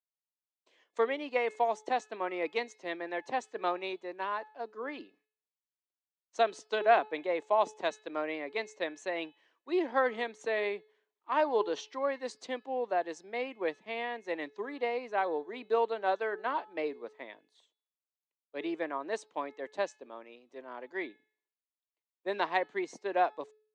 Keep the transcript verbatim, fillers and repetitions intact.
For many gave false testimony against him, and their testimony did not agree. Some stood up and gave false testimony against him, saying, "We heard him say, 'I will destroy this temple that is made with hands, and in three days I will rebuild another not made with hands.' But even on this point their testimony did not agree. Then the high priest stood up before